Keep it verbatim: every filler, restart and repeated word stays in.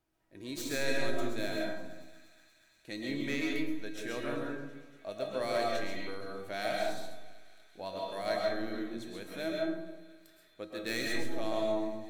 And he said unto them, Can you make the children of the bride chamber fast, while the bridegroom is with them? But the days will come,